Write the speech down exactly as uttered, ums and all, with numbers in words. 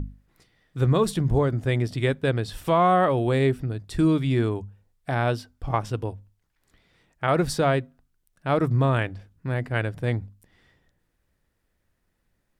The most important thing is to get them as far away from the two of you as possible. Out of sight, out of mind, that kind of thing.